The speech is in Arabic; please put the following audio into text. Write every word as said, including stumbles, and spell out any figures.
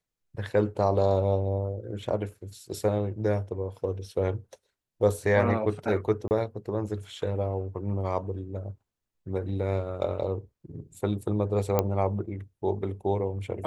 دخلت على مش عارف في ثانوي ضيعت بقى خالص فاهم. بس يعني اه كنت فاهم. كنت بقى كنت بنزل في الشارع وكنا بنلعب ال... بال... في ال- في المدرسة بقى بنلعب بالكو- بالكورة ومش عارف